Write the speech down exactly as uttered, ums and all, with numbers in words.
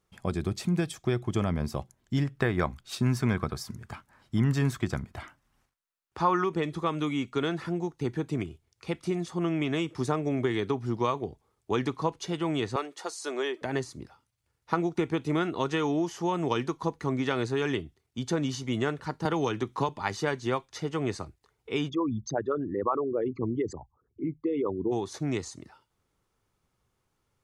어제도 침대 축구에 고전하면서 일 대 영 신승을 거뒀습니다. 임진수 기자입니다. 파울루 벤투 감독이 이끄는 한국 대표팀이 캡틴 손흥민의 부상 공백에도 불구하고 월드컵 최종 예선 첫 승을 따냈습니다. 한국 대표팀은 어제 오후 수원 월드컵 경기장에서 열린 이천이십이 년 카타르 월드컵 아시아 지역 최종 예선 A조 이 차전 레바논과의 경기에서 일 대 영으로 승리했습니다.